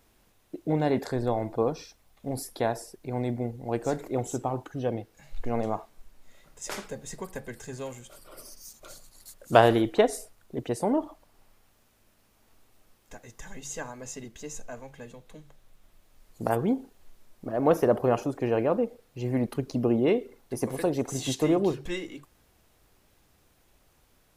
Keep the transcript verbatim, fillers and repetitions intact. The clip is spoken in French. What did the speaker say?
On a les trésors en poche, on se casse et on est bon. On C'est récolte et on se c'est- parle plus jamais. Parce que j'en ai marre. c'est quoi que t'appelles c'est quoi que t'appelles trésor juste? Bah, les pièces, les pièces en or. T'as et t'as réussi à ramasser les pièces avant que l'avion tombe? Bah oui. Bah, moi, c'est la première chose que j'ai regardée. J'ai vu les trucs qui brillaient et c'est Donc en pour ça que fait, j'ai pris le si je t'ai pistolet rouge. équipé et